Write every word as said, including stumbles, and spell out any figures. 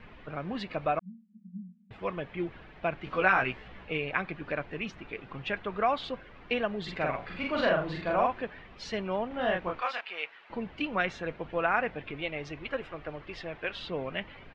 La musica barocca ha forme più particolari e anche più caratteristiche, il concerto grosso e la musica rock. Che cos'è la musica rock se non qualcosa che continua a essere popolare perché viene eseguita di fronte a moltissime persone